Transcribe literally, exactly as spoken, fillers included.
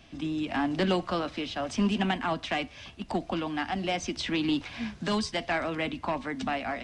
the um, the local officials. Hindi naman outright ikukulong na unless it's really those that are already covered by our